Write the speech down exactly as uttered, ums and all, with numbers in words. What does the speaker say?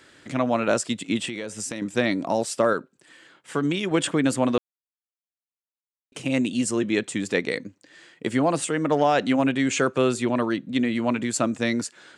I kind of wanted to ask each, each of you guys the same thing. I'll start. For me, Witch Queen is one of those can easily be a Tuesday game. If you want to stream it a lot, you want to do Sherpas, you want to re, you know, you want to do some things,